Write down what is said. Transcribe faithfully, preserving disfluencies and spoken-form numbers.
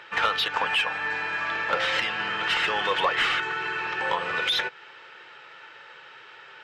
Consequential. A thin film of life on an obscure